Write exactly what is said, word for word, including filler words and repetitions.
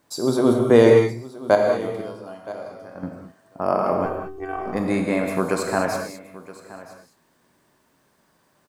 it was it was big back in two thousand nine, two thousand ten, uh, when you know indie games were just kind of were just kind of